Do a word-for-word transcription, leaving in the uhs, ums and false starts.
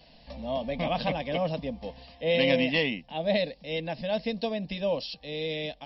No, venga, bájala, que no nos da tiempo. Eh, venga, D J. A ver, eh, Nacional ciento veintidós, eh,